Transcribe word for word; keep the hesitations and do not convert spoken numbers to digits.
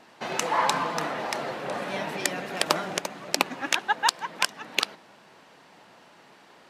Minha filha,